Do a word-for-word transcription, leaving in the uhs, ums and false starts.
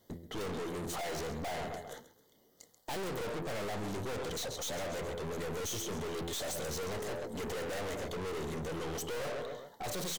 του εμβολίου Pfizer-BioNTech. Αν η Ευρώπη παραλάβει λιγότερες από σαράντα εκατομμύρια δόσεις του εμβολίου της AstraZeneca για τριάντα ένα εκατομμύρια γίνεται λόγος τώρα, αυτό θα